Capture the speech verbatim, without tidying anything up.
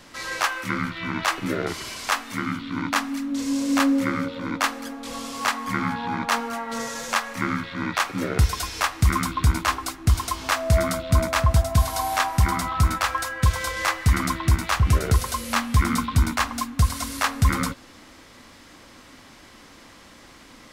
Laser Squad, Laser, Laser, Laser, Laser Squad, Laser, Laser, Laser, Laser Squad, Laser, Laser.